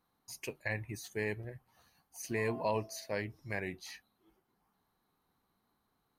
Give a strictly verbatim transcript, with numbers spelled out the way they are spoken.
master and his female slave outside marriage.